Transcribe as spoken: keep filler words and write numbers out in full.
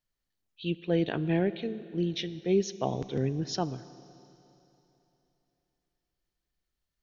He played American Legion baseball during the summer.